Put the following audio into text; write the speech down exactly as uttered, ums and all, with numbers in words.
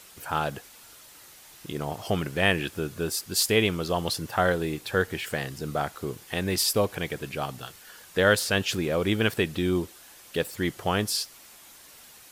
had, you know, home advantage. The, the the stadium was almost entirely Turkish fans in Baku, and they still couldn't get the job done. They're essentially out. Even if they do get three points,